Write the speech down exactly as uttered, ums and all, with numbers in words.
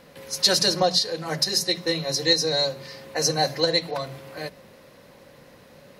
It's just as much an artistic thing as it is a as an athletic one.